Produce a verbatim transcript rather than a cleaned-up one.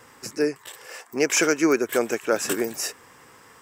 nie przechodziły do piątej klasy, więc